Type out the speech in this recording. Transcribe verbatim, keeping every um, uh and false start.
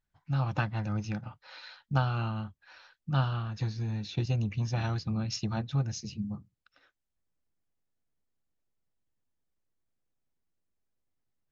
那我大概了解了。那那就是学姐，你平时还有什么喜欢做的事情吗？